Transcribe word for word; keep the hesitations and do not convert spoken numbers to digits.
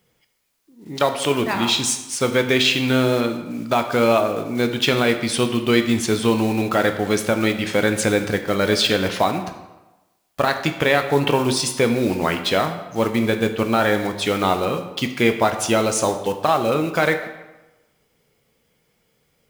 Absolut. Da. Și să vedeți și în, dacă ne ducem la episodul doi din sezonul unu în care povesteam noi diferențele între călăresc și elefant, practic preia controlul sistemul unu aici, vorbind de deturnare emoțională, chit că e parțială sau totală, în care